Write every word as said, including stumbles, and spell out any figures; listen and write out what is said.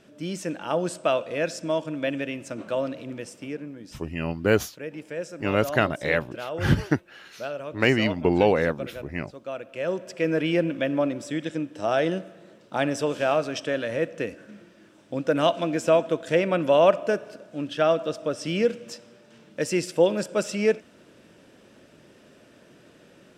Diesen Ausbau erst machen, wenn wir in Sankt Gallen investieren müssen. For him, that's you know that's kind of average, maybe even below average for him. Sogar Geld generieren, wenn man im südlichen Teil eine solche Außenstelle hätte. Und dann hat man gesagt, okay, man wartet und schaut, was passiert. Es ist Folgendes passiert.